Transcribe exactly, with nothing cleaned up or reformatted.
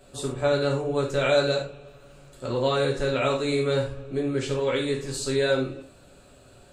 سبحانه وتعالى الغاية العظيمة من مشروعية الصيام